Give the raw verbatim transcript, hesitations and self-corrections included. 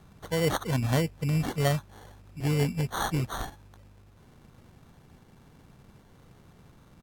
forest and high peninsula during its peak.